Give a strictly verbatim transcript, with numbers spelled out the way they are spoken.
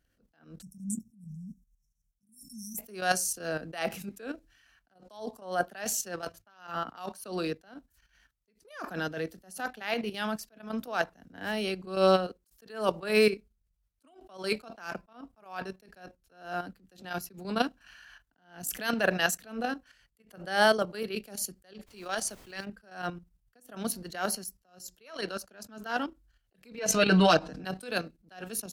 juos deginti, tol, kol atrasi vat, tą aukso luitą, tai tu nieko nedarai, tu tiesiog leidi jiem eksperimentuoti. Ne? Jeigu turi labai trumpą laiko tarpą parodyti, kad, kaip dažniausiai būna, skrenda ar neskrenda, tai tada labai reikia sutelkti juos aplink, kas yra mūsų didžiausias tos prielaidos, kurias mes darom, ir kaip jas validuoti, neturint dar visos